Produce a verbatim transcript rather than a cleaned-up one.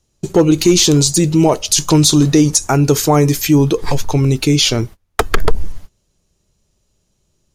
These publications did much to consolidate and define the field of communication.